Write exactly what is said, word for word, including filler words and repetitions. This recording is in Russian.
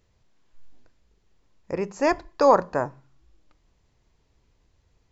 рецепт торта